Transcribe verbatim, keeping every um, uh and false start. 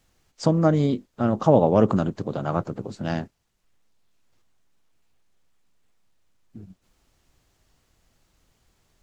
そんなに、あの、川が悪くなるってことはなかったってことですね。